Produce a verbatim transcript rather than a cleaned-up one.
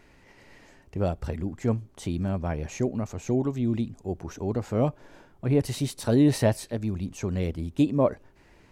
Det var Præludium, tema og variationer for soloviolin, opus otteogfyrre, og her til sidst tredje sats af violinsonate i G-mol,